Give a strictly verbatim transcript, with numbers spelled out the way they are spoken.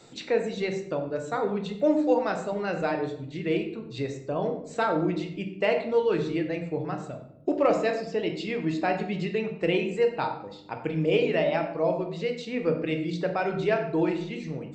Políticas e gestão da saúde, com formação nas áreas do direito, gestão, saúde e tecnologia da informação. O processo seletivo está dividido em três etapas. A primeira é a prova objetiva, prevista para o dia dois de junho.